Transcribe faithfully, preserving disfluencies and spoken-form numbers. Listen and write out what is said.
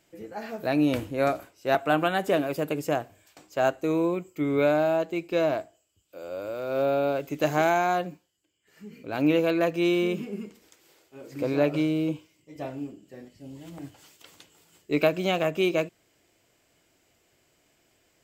Ulangi, yuk. Siap, pelan-pelan aja, nggak usah tergesa. Satu, dua, tiga. Uh, ditahan. Ulangi sekali lagi. Sekali lagi. Jangan, jangan sama-sama. Yuk, kakinya, kaki, kaki.